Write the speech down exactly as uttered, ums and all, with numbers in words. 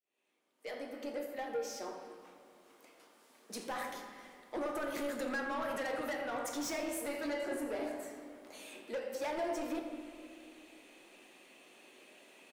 Faire des bouquets de fleurs des champs, du parc. On entend les rires de maman et de la gouvernante qui jaillissent des fenêtres ouvertes. Le piano du vieux...